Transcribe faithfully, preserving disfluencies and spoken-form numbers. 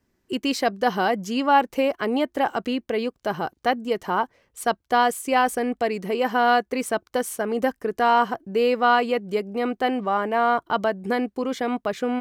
इति शब्दः जीवार्थे अन्यत्र अपि प्रयुक्तः तद् यथा सप्तास्यासन्परिधयः त्रिसप्तः समिधः कृताः देवा यद्यज्ञं तन्वाना अबध्नन् पुरुषं पशुम्